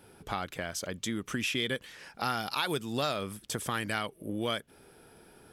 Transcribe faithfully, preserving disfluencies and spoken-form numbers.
podcast. I do appreciate it. Uh, I would love to find out what